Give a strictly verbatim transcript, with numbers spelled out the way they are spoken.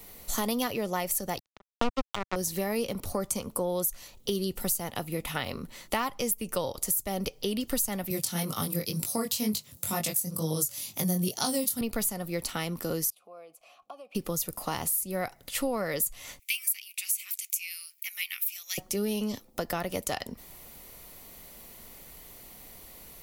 planning out your life so that those very important goals eighty percent of your time. That is the goal, to spend eighty percent of your time on your important projects and goals, and then the other twenty percent of your time goes towards other people's requests, your chores, things that you just have to do and might not feel like doing, but gotta get done.